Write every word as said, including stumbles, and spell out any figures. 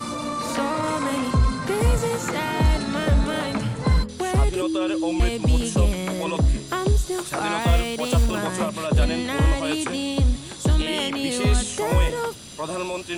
স্বাধীনতার অমৃত মহোৎসব উপলক্ষে স্বাধীনতার পঁচাত্তর বছর আপনারা জানেন পূর্ণ হয়েছে। এই বিশেষ সময়ে প্রধানমন্ত্রী